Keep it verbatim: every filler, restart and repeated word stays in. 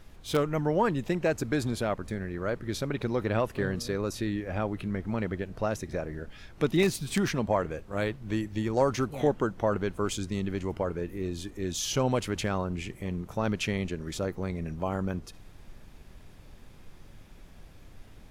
So number one, you'd think that's a business opportunity, right? Because somebody could look at healthcare and say, let's see how we can make money by getting plastics out of here. But the institutional part of it, right? The the larger yeah. corporate part of it versus the individual part of it is is so much of a challenge in climate change and recycling and environment.